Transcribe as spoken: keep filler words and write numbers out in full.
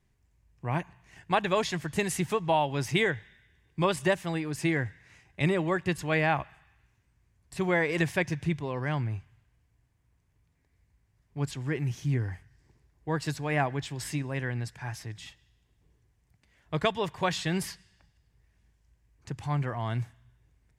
right? My devotion for Tennessee football was here. Most definitely it was here. And it worked its way out to where it affected people around me. What's written here works its way out, which we'll see later in this passage. A couple of questions to ponder on